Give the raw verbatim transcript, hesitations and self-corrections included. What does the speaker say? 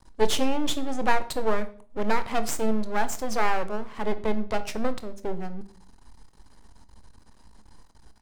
The change he was about to work would not have seemed less desirable had it been detrimental to him.